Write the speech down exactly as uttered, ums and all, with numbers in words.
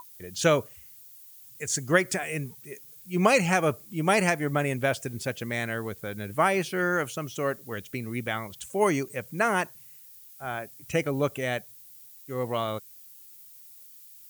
So it's a great time. You might have a you might have your money invested in such a manner with an advisor of some sort where it's being rebalanced for you. If not, uh, take a look at your overall